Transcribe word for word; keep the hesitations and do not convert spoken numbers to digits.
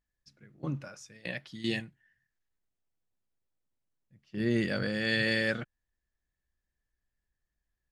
Preguntas, ¿eh? Aquí en... Aquí, a ver.